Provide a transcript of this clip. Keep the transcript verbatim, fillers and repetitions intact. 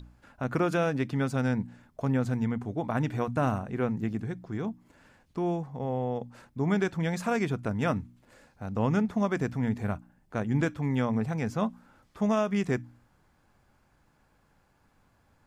아, 그러자 이제 김 여사는 권 여사님을 보고 많이 배웠다 이런 얘기도 했고요. 또 어, 노무현 대통령이 살아계셨다면 아, 너는 통합의 대통령이 되라. 그러니까 윤 대통령을 향해서 통합이 대